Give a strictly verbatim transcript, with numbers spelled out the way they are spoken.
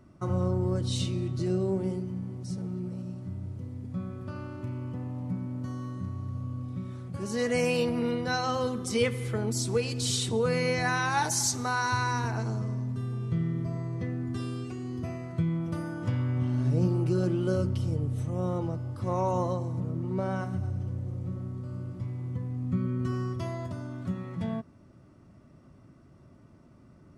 Mama, what you doing to me? 'Cause it ain't no difference which way I smile. I ain't good looking from a quarter mile.